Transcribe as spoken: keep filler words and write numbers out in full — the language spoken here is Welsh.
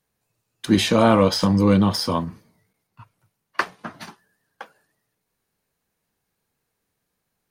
Dwi isio aros am ddwy noson.